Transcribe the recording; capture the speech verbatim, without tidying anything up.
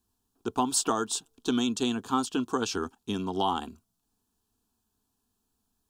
The pump starts to maintain a constant pressure in the line.